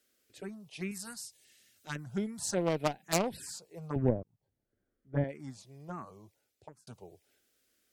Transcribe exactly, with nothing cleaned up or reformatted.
between Jesus and whomsoever else in the world, there is no possible